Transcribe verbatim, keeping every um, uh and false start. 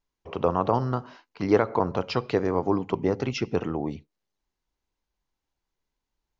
da una donna che gli racconta ciò che aveva voluto Beatrice per lui.